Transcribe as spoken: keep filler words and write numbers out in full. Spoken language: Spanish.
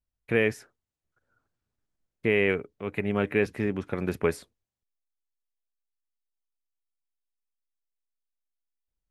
¿Crees que, o qué animal crees que buscaron después?